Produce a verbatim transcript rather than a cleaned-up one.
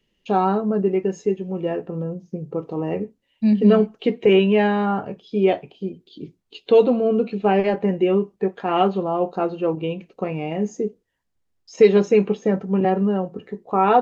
já há uma delegacia de mulher, pelo menos em Porto Alegre, que não Uhum. que tenha que, que, que, que todo mundo que vai atender o teu caso lá, o caso de alguém que tu conhece, seja cem por cento mulher, não, porque o quadro